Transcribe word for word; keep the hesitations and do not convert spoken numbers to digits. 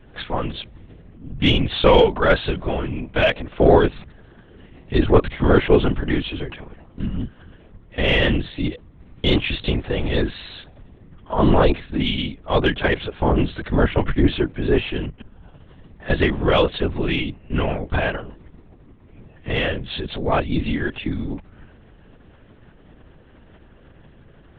This one's being so aggressive, going back and forth, is what the commercials and producers are doing. Mm-hmm. And the interesting thing is, unlike the other types of funds, the commercial producer position has a relatively normal pattern. And it's a lot easier to